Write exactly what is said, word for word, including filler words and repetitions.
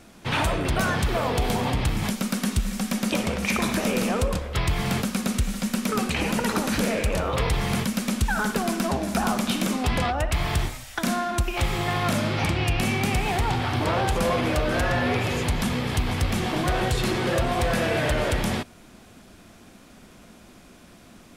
Electrical fail? Mechanical fail? I don't know about you, but I'm getting out of here. Run for your life. Run to the